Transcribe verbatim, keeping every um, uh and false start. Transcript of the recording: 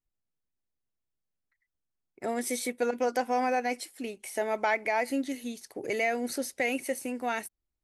Eu assisti pela plataforma da Netflix, é uma Bagagem de Risco. Ele é um suspense assim com ação.